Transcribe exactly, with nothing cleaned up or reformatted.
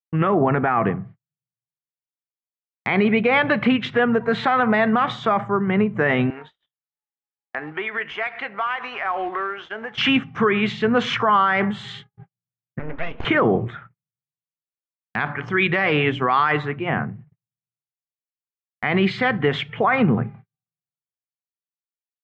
no one about him. And he began to teach them that the Son of Man must suffer many things, and be rejected by the elders and the chief priests and the scribes, and be killed. After three days, rise again. And he said this plainly.